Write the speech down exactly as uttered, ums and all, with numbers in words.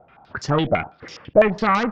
October. Both sides